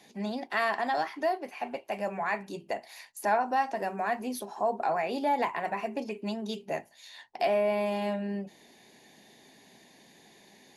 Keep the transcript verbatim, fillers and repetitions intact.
اتنين آه، انا واحده بتحب التجمعات جدا، سواء بقى تجمعات دي صحاب او عيله. لا انا بحب الاتنين جدا. آم،